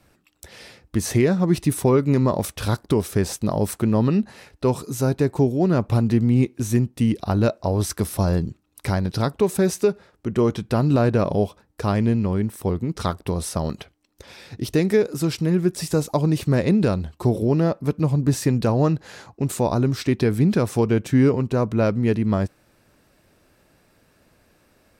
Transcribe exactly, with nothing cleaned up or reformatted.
Bisher habe ich die Folgen immer auf Traktorfesten aufgenommen, doch seit der Corona-Pandemie sind die alle ausgefallen. Keine Traktorfeste bedeutet dann leider auch keine neuen Folgen Traktorsound. Ich denke, so schnell wird sich das auch nicht mehr ändern. Corona wird noch ein bisschen dauern und vor allem steht der Winter vor der Tür und da bleiben ja die meisten